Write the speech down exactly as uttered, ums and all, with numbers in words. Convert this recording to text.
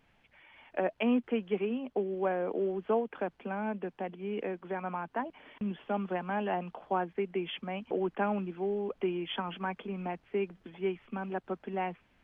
Euh, intégrés aux, euh, aux autres plans de palier euh, gouvernemental. Nous sommes vraiment là, à une croisée des chemins, autant au niveau des changements climatiques, du vieillissement de la population,